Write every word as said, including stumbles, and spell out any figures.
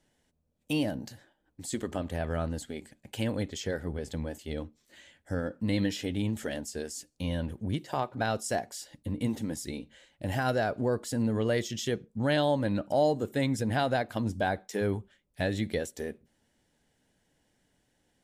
And I'm super pumped to have her on this week. I can't wait to share her wisdom with you. Her name is Shadeen Francis, and we talk about sex and intimacy and how that works in the relationship realm and all the things and how that comes back to, as you guessed it,